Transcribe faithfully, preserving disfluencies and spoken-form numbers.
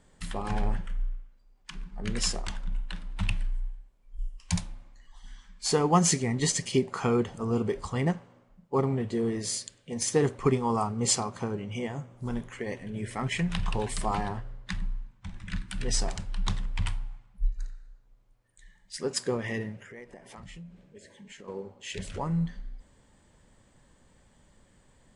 fire a missile. So once again, just to keep code a little bit cleaner, what I'm going to do is, instead of putting all our missile code in here, I'm going to create a new function called fire missile. So let's go ahead and create that function with control shift one.